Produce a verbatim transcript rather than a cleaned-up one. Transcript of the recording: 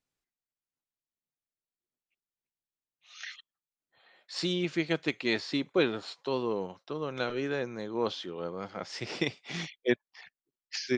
Sí, fíjate que sí, pues todo todo en la vida es negocio, ¿verdad? Así, eh, sí.